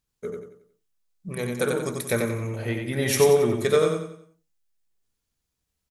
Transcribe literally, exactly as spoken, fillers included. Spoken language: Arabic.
يعني تقريبا كنت كان هيجيلي شغل وكده.